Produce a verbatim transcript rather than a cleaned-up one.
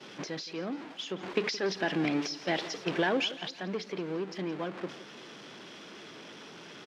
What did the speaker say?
Subpíxels vermells, verds i blaus estan distribuïts en igual proporció.